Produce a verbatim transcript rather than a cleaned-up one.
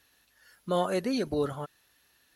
مائده برهانی